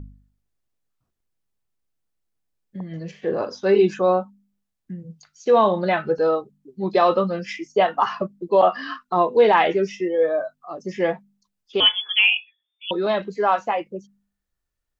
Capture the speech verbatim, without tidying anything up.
嗯，是的，所以说，嗯，希望我们两个的目标都能实现吧。不过，呃，未来就是呃，就是我永远不知道下一刻。